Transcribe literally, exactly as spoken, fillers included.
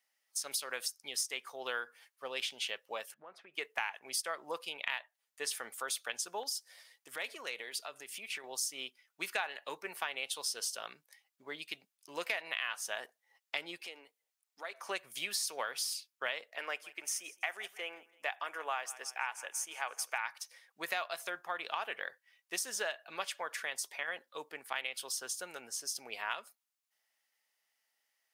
some sort of you know stakeholder relationship with. Once we get that and we start looking at this from first principles, the regulators of the future will see we've got an open financial system where you could look at an asset and you can right click view source, right? And like you can see everything that underlies this asset, see how it's backed without a third party auditor. This is a, a much more transparent, open financial system than the system we have.